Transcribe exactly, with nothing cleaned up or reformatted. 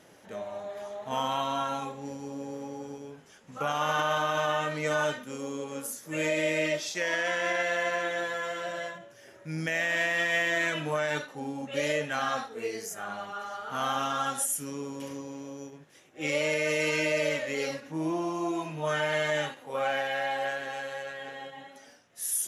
Dahu bam yadus frische memwe kube na presansu edem pumwe kwe